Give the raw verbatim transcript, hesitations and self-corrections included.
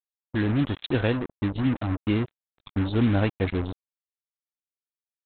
Le nom de Sirel désigne en gaye une zone marécageuse.